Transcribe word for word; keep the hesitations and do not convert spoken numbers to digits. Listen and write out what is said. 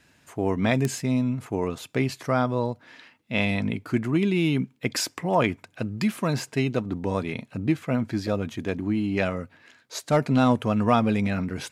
for medicine, for space travel, and it could really exploit a different state of the body, a different physiology that we are starting now to unraveling and understand.